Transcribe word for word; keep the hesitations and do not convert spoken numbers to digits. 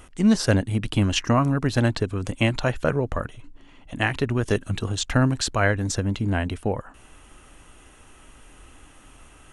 In the Senate, he became a strong representative of the Anti-Federal Party and acted with it until his term expired in seventeen ninety-four.